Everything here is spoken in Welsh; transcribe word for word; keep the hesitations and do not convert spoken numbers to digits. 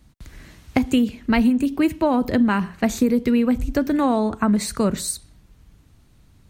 Ydy, mae hi'n digwydd bod yma, felly rydw i wedi dod yn ôl am y sgwrs.